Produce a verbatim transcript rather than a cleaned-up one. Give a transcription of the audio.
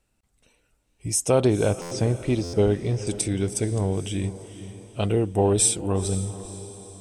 He studied at the Saint Petersburg Institute of Technology under Boris Rosing.